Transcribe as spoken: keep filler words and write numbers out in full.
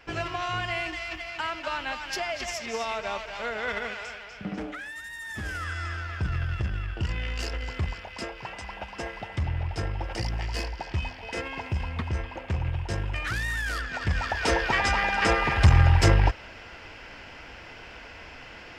In the morning, I'm gonna chase you out of earth.